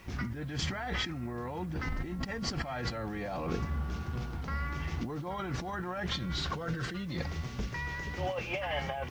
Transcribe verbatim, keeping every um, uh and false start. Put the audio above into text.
The distraction world intensifies our reality. We're going in four directions. Quadrophenia. Well, yeah, and uh